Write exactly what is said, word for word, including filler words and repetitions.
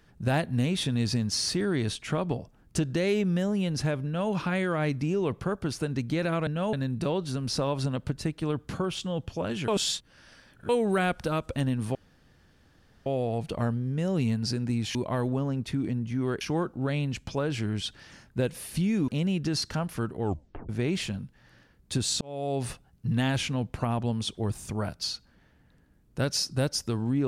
That nation is in serious trouble. Today, millions have no higher ideal or purpose than to get out and know and indulge themselves in a particular personal pleasure. So wrapped up and involved are millions in these who are willing to endure short-range pleasures that few any discomfort or privation to solve national problems or threats. That's that's the real